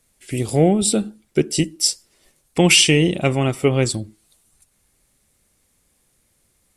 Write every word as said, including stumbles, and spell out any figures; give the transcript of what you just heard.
Puis roses, petites, penchées avant la floraison.